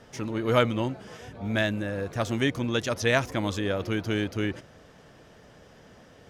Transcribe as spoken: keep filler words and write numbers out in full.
Och vi har med någon men det som vi kunde lägga trät kan man säga att att att